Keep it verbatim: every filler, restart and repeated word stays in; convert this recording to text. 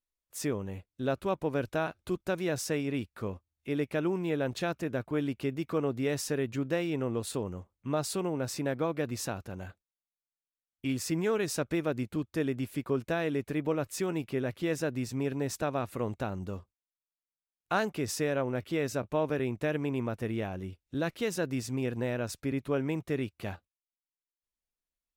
La tua povertà, tuttavia sei ricco, e le calunnie lanciate da quelli che dicono di essere giudei e non lo sono, ma sono una sinagoga di Satana. Il Signore sapeva di tutte le difficoltà e le tribolazioni che la chiesa di Smirne stava affrontando. Anche se era una chiesa povera in termini materiali, la chiesa di Smirne era spiritualmente ricca.